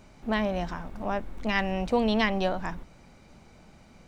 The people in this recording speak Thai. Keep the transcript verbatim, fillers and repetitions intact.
ไม่เลยค่ะเพราะว่างานช่วงนี้งานเยอะค่ะ